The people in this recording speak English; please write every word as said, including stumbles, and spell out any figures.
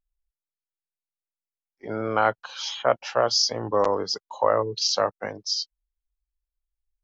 The nakshatra symbol is a coiled serpent.